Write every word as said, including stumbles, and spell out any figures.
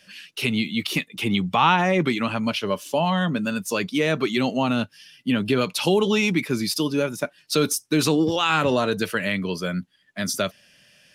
can you, you can't, can you buy, but you don't have much of a farm? And then it's like, yeah, but you don't want to, you know, give up totally because you still do have this. So it's, there's a lot, a lot of different angles and, and stuff.